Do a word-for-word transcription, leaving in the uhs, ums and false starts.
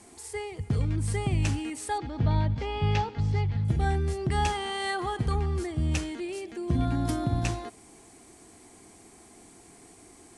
से तुमसे ही सब बातें अब से बन गए हो तुम मेरी दुआ।